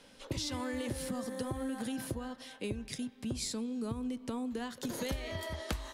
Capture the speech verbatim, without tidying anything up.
Chant l'effort dans le griffoir et une creepy song en étendard qui fait